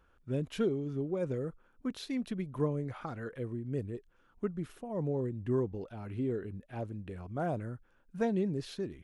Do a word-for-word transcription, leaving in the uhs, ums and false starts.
Then, too, the weather, which seemed to be growing hotter every minute, would be far more endurable out here in Avondale Manor than in this city.